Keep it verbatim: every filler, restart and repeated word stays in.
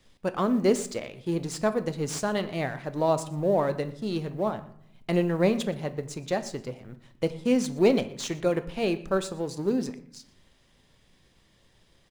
But on this day he had discovered that his son and heir had lost more than he had won, and an arrangement had been suggested to him that his winnings should go to pay Percival's losings.